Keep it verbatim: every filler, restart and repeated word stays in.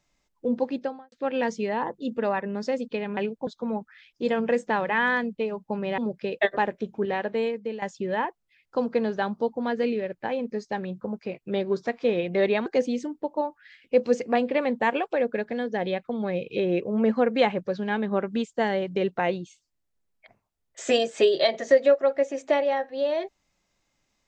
un poquito más por la ciudad y probar, no sé, si queremos algo cos- como ir a un restaurante o comer algo como que particular de, de la ciudad, como que nos da un poco más de libertad y entonces también como que me gusta que deberíamos, que sí es un poco, eh, pues va a incrementarlo, pero creo que nos daría como eh, eh, un mejor viaje, pues una mejor vista de- del país. Sí, sí, entonces yo creo que sí estaría bien.